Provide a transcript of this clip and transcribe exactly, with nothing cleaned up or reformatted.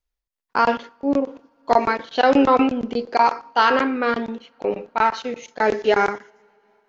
Els kurds, com el seu nom indica, tenen mans com passos caviar.